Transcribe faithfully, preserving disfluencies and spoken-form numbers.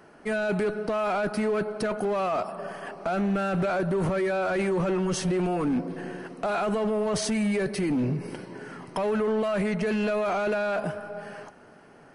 بالطاعة والتقوى. أما بعد، فيا أيها المسلمون، أعظم وصية قول الله جل وعلا: